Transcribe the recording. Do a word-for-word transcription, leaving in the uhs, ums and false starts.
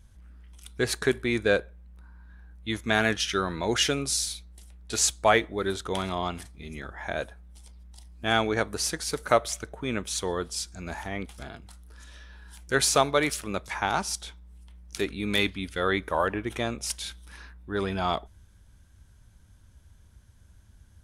This could be that you've managed your emotions despite what is going on in your head. Now we have the Six of Cups, the Queen of Swords, and the Hanged Man. There's somebody from the past that you may be very guarded against, really not